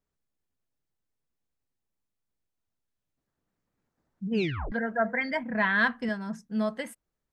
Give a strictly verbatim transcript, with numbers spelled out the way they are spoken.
Pero tú aprendes rápido, no, no te